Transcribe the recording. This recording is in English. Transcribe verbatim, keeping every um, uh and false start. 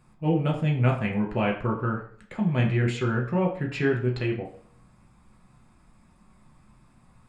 "Oh, nothing, nothing," replied Perker. "Come, my dear sir, draw up your chair to the table."